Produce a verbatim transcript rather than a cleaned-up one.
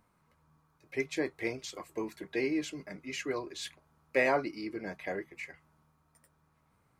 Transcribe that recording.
The picture it paints of both Judaism and Israel is barely even a caricature.